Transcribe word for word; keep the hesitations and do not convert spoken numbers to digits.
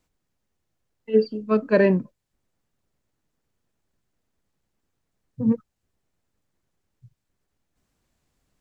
ماشي، فكر انت.